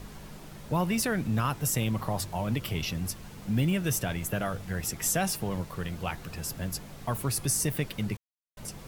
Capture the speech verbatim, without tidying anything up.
While these are not the same across all indications, many of the studies that are very successful in recruiting Black participants are for specific indications.